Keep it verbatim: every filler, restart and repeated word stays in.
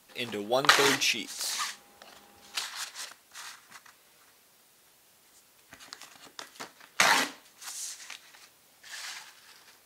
into one-third sheets.